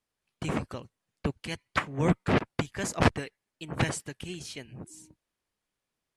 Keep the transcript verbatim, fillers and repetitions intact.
difficult to get to work because of the investigations.